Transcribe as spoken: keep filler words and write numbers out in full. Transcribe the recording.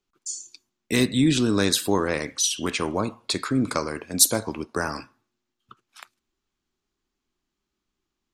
It usually lays four eggs, which are white to cream-colored and speckled with brown.